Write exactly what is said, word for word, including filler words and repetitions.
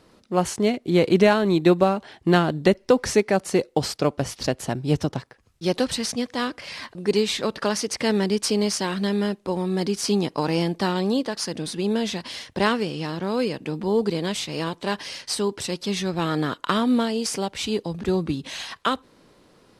Vlastně je ideální doba na detoxikaci ostropestřecem. Je to tak? Je to přesně tak. Když od klasické medicíny sáhneme po medicíně orientální, tak se dozvíme, že právě jaro je dobou, kdy naše játra jsou přetěžována a mají slabší období. A